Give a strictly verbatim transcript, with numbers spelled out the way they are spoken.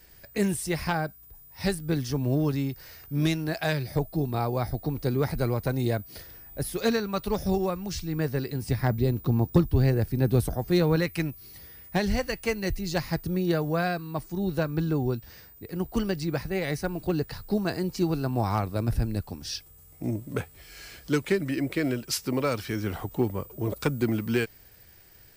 انسحاب حزب الجمهوري من الحكومة وحكومة الوحدة الوطنية. السؤال المطروح هو مش لماذا الانسحاب، لأنكم قلتوا هذا في ندوة صحفية، ولكن هل هذا كان نتيجة حتمية ومفروضة من الأول؟ لأنه كل ما تجيب حذايا عصام نقول لك حكومة أنت ولا معارضة، ما فهمناكمش. لو كان بإمكان الاستمرار في هذه الحكومة ونقدم البلاد